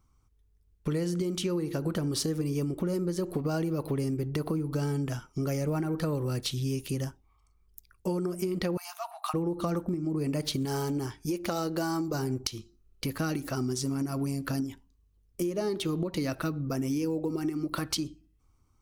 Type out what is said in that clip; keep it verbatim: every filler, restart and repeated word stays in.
Pulezidenti Yoweri Kaguta Museveni ye mukulembeze ku baali bakulembeddeko Uganda nga yalwana lutalo lwa kiyeekera. Ono entawe yava ku kalulu ka lukumi mu lwenda kinaana ye kaagamba nti tekaali ka mazima na bwenkanya era nti obo teyakabba ne yeewogoma ne mukati.